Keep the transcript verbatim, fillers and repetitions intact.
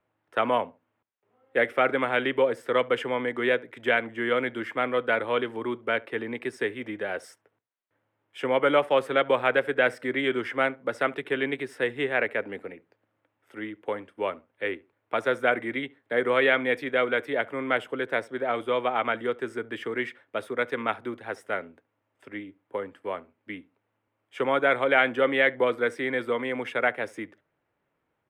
تمام. یک فرد محلی با اضطراب به شما میگوید که جنگجویان دشمن را در حال ورود به کلینیک صحی دیده است. شما بلافاصله با هدف دستگیری دشمن به سمت کلینیک صحی حرکت میکنید. سه نقطه یک ای پس از درگیری، نیروهای امنیتی دولتی اکنون مشغول تثبیت اوضاع و عملیات ضد شورش به صورت محدود هستند. سه نقطه یک بی شما در حال انجام یک بازرسی نظامی مشترک هستید